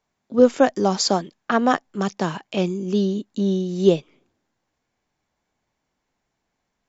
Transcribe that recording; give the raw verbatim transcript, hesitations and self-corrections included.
Wilfred Lawson, Ahmad Mattar, and Lee Yi Yan.